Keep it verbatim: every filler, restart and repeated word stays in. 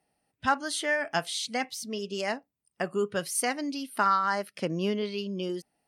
publisher of Schneps Media, a group of seventy-five community news